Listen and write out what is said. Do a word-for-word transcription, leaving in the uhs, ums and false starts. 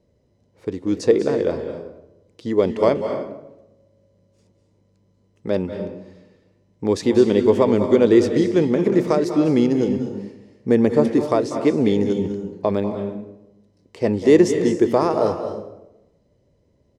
Fordi Gud taler eller giver en drøm. Man, måske ved man ikke, hvorfor man begynder at læse Bibelen. Man kan blive frelst uden menigheden, men man kan også blive frelst igennem menigheden, og man kan lettest blive bevaret